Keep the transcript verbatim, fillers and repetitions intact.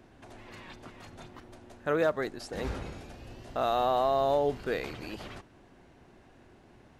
How do we operate this thing? Oh, baby.